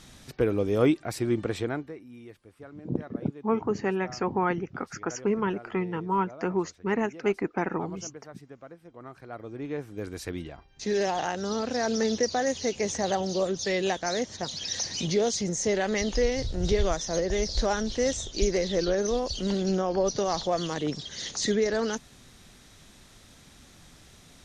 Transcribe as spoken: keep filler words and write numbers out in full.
Pero lo de hoy ha sido impresionante y especialmente a raíz de olgu selleks ohuallikaks kas võimalik rünne maalt, õhust, merelt või küberruumist. Ciudadanos realmente parece que se ha dado un golpe en la cabeza. Yo sinceramente llego a saber esto antes y desde luego no voto a Juan Marín. Si hubiera una